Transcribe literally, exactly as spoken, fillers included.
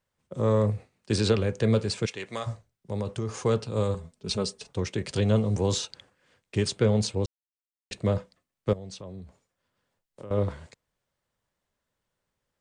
Äh, das ist ein Leitthema, das versteht man, wenn man durchfährt. Äh, das heißt, da steckt drinnen, um was geht es bei uns, was möchte man bei uns am äh,